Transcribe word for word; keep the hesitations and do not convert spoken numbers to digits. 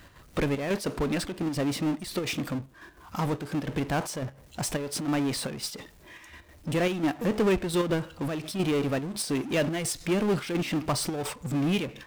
проверяются по нескольким независимым источникам, а вот их интерпретация остается на моей совести. Героиня этого эпизода – валькирия революции и одна из первых женщин-послов в мире,